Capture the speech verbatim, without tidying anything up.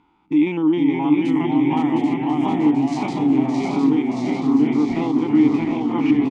The inner ring along twenty miles, fired and separated the outer ring, repelled every attack, crushing